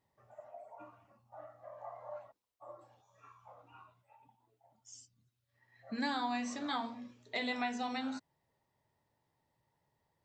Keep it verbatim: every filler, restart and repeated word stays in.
Não, esse não. Ele é mais ou menos.